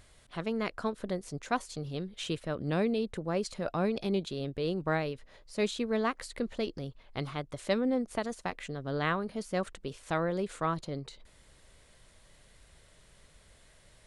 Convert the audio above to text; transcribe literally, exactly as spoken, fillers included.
Having that confidence and trust in him, she felt no need to waste her own energy in being brave, so she relaxed completely and had the feminine satisfaction of allowing herself to be thoroughly frightened.